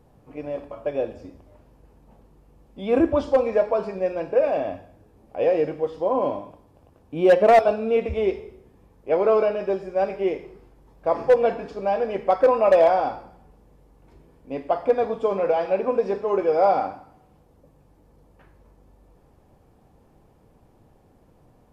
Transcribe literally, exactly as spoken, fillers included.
నేను పట్టగలిసి ఈ ఎర్రి పుష్పంకి చెప్పాల్సింది ఏంటంటే, అయ్యా ఎర్రి పుష్పం ఈ ఎకరాలన్నిటికీ ఎవరెవరనే తెలిసిన దానికి కప్పం కట్టించుకున్న ఆయన నీ పక్కన ఉన్నాడయా, నీ పక్కనే కూర్చోన్నాడు, ఆయన అడుగుంటే చెప్పేవాడు కదా.